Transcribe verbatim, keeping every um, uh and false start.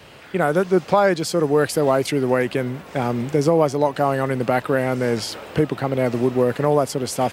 You know, the, the player just sort of works their way through the week, and um, there's always a lot going on in the background. There's people coming out of the woodwork and all that sort of stuff.